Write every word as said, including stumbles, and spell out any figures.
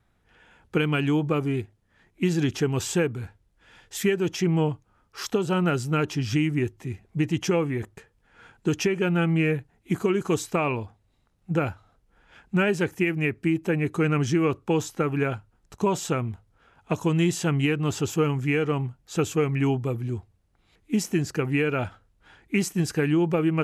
Prema ljubavi izričemo sebe, svjedočimo što za nas znači živjeti, biti čovjek, do čega nam je i koliko stalo. Da, najzahtjevnije pitanje koje nam život postavlja, tko sam, ako nisam jedno sa svojom vjerom, sa svojom ljubavlju. Istinska vjera, istinska ljubav ima